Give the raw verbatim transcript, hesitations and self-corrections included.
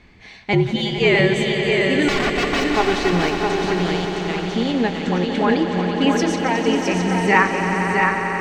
And he is, even though he's published in like twenty nineteen, twenty twenty, he's described these exact, exact